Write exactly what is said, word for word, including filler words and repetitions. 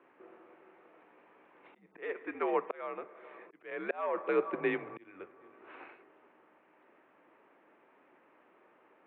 ഇദ്ദേഹത്തിന്റെ ഒട്ടകമാണ് ഇപ്പൊ എല്ലാ ഒട്ടകത്തിന്റെയും മുന്നിലുള്ളത്.